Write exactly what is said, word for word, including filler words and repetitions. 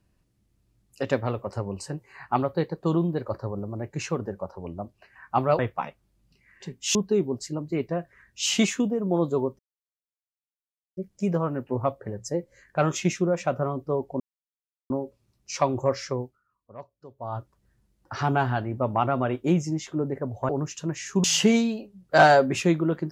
এটা ভালো কথা বলছেন। আমরা তো এটা তরুণদের কথা বললাম, মানে কিশোরদের কথা বললাম। আমরা পাই শুরুতেই বলছিলাম যে এটা শিশুদের মনোজগতে কি ধরনের প্রভাব ফেলেছে, কারণ শিশুরা সাধারণত কোনো সংঘর্ষ, রক্তপাত, হানাহানি বা মারামারি এই জিনিসগুলো দেখে ভয় অনুষ্ঠানের শুরু, সেই বিষয়গুলো কিন্তু